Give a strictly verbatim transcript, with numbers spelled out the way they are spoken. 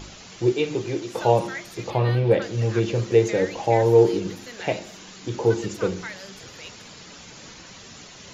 We aim to build econ economy where innovation plays a core role in tech ecosystem.